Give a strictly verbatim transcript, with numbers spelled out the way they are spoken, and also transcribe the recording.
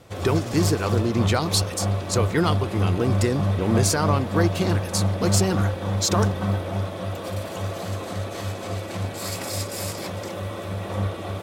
don't visit other leading job sites. So if you're not looking on LinkedIn, you'll miss out on great candidates like Sandra. Start.